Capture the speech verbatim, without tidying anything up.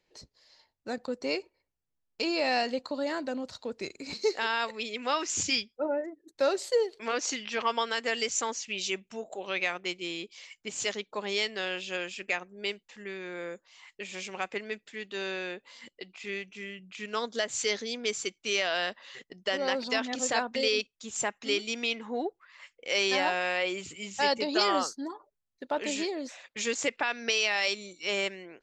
d'un côté et euh, les Coréens d'un autre côté. Ah oui, moi aussi. Ouais. Toi aussi. Moi aussi, durant mon adolescence, oui, j'ai beaucoup regardé des, des séries coréennes. Euh, Je, je garde même plus, euh, je, je me rappelle même plus de, du, du, du nom de la série, mais c'était euh, d'un Ouais, j'en acteur ai qui regardé. s'appelait, qui s'appelait Hmm. Lee Min-ho. Et Ah, euh, ils, ils ah, The étaient dans, Heroes, non? C'est pas The je, Heroes. je sais pas, mais euh, il- euh,